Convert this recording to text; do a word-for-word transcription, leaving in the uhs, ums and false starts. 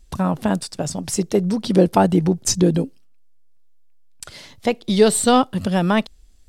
enfant, de toute façon. Puis c'est peut-être vous qui veulent faire des beaux petits dodos. Fait qu'il y a ça, vraiment,